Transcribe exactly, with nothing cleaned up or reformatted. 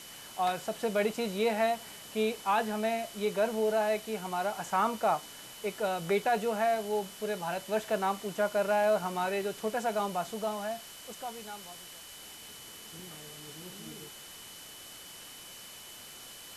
और सबसे बड़ी चीज़ ये है कि आज हमें ये गर्व हो रहा है कि हमारा असम का एक बेटा जो है वो पूरे भारतवर्ष का नाम ऊंचा कर रहा है और हमारे जो छोटा सा गांव बासु गांव है उसका भी नाम बहुत ऊंचा है।